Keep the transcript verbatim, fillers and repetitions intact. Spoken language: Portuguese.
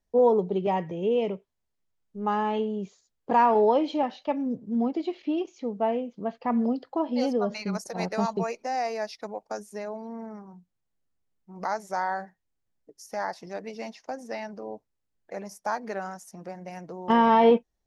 bolo, brigadeiro, mas para hoje acho que é mu- muito difícil, vai, vai ficar muito Mesmo, corrido amiga, assim você me para deu uma boa conseguir. ideia. Acho que eu vou fazer um, um bazar. O que você acha? Já vi gente fazendo pelo Instagram, assim, vendendo. Ai,